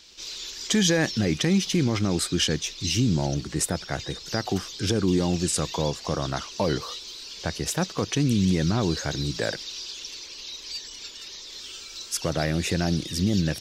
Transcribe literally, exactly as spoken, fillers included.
Czy że najczęściej można usłyszeć zimą, gdy statka tych ptaków żerują wysoko w koronach olch. Takie statko czyni niemały harmider. Składają się nań zmienne